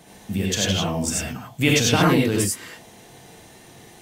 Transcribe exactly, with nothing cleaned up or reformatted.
wieczerzą ze mną. Wieczerzanie to jest